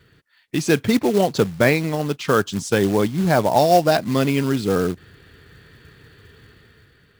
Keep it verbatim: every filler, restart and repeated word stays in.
He said, people want to bang on the church and say, well, you have all that money in reserve.